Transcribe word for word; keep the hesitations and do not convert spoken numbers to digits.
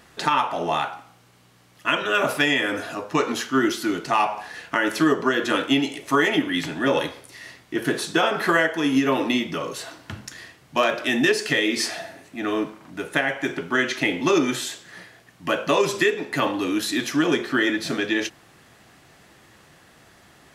top a lot. I'm not a fan of putting screws through a top, I mean through a bridge on any, for any reason really. If it's done correctly, you don't need those. But in this case, you know, the fact that the bridge came loose, but those didn't come loose, it's really created some additional